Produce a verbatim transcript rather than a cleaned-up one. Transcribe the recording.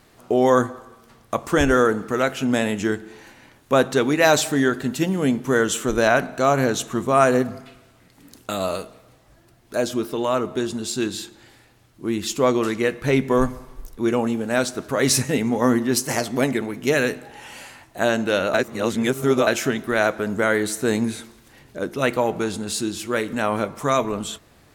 or a printer and production manager. But uh, we'd ask for your continuing prayers for that. God has provided, uh, as with a lot of businesses, we struggle to get paper. We don't even ask the price anymore. We just ask, when can we get it? And uh, I can get through the shrink wrap and various things. Uh, like all businesses right now have problems.